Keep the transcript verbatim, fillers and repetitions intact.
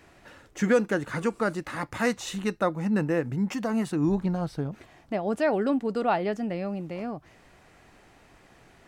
주변까지 가족까지 다 파헤치겠다고 했는데 민주당에서 의혹이 나왔어요. 네, 어제 언론 보도로 알려진 내용인데요.